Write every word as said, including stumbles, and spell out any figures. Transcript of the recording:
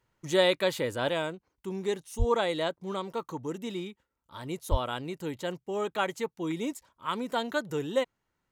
तुज्या एका शेजाऱ्यान तुमगेर चोर आयल्यात म्हूण आमकां खबर दिली आनी चोरांनी थंयच्यान पळ काडचे पयलींच आमी तांकां धरले.